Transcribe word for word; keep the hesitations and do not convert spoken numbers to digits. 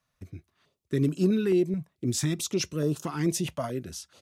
Denn im Innenleben, im Selbstgespräch vereint sich beides.